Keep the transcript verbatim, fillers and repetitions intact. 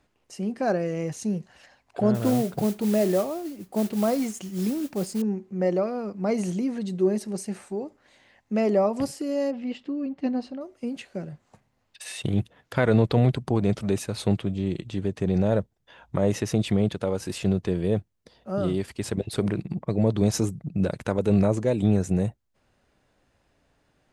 Sim, cara, é assim, quanto Caraca. quanto melhor, quanto mais limpo assim, melhor, mais livre de doença você for, melhor você é visto internacionalmente, cara. Sim. Cara, eu não tô muito por dentro desse assunto de, de veterinária, mas recentemente eu tava assistindo T V e aí Ah, eu fiquei sabendo sobre algumas doenças da- que tava dando nas galinhas, né?